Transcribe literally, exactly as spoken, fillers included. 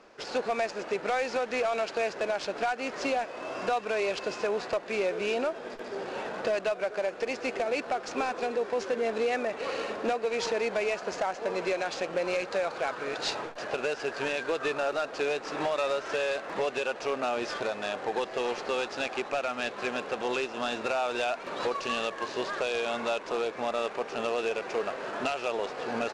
Suhomesnati proizvodi, ono što jeste naša tradicija, dobro je što se uz to pije vino, to je dobra karakteristika, ali ipak smatram da u posljednje vrijeme mnogo više riba jeste sastavni dio našeg menija i to je ohrabrujuće. četrdeset mi je godina, znači već mora da se vodi računa o ishrane, pogotovo što već neki parametri metabolizma i zdravlja počinju da posustaju i onda čovjek mora da počne da vodi računa. Nažalost, umjesto